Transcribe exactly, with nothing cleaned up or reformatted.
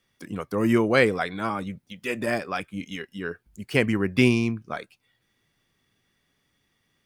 you know, throw you away. Like, nah, you you did that. Like, you you're you're you can't be redeemed. Like,